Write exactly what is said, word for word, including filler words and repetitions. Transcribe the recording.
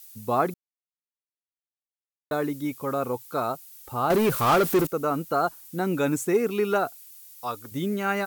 ಬಾಡ್ಗಿ ಕೊಡ ರೊಕ್ಕಾ ಭಾರೀ ಹಾಳತಿರ್ತದ ಅಂತ ನಂಗನಸೇ ಇರ್ಲಿಲ್ಲಾ. ಅಗ್ದೀ ನ್ಯಾಯ!